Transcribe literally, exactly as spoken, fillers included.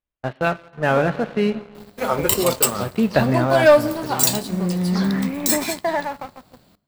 Abraza, me abraza sí. 안 될 것 같잖아. patitas me abraza. 콩고려 순서가 알아준 거겠지.